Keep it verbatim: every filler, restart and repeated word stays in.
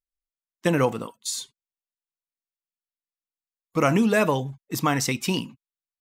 then it overloads. But our new level is minus eighteen.